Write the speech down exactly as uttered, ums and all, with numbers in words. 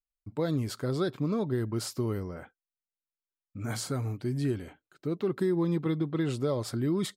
Компании сказать многое бы стоило. На самом-то деле, кто только его не предупреждал, с Люськой